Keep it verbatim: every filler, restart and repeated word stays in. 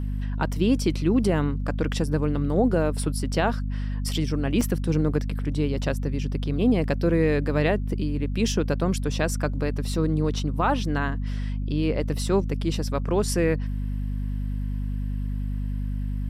ответить людям, которых сейчас довольно много в соцсетях, среди журналистов тоже много таких людей, я часто вижу такие мнения, которые говорят или пишут о том, что сейчас как бы это все не очень важно, и это все такие сейчас вопросы